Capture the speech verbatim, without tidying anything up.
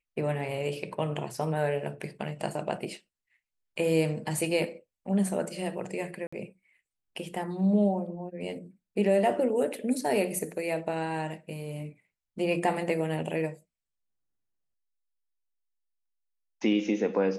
Y bueno, y dije, con razón me duelen los pies con esta zapatilla. Eh, así que unas zapatillas deportivas creo que, que está muy, muy bien. Y lo del Apple Watch, no sabía que se podía pagar eh, directamente con el reloj. Sí, sí, se puede,